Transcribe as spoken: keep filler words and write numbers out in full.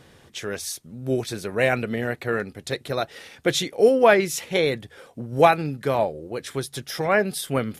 waters around America in particular, but she always had one goal, which was to try and swim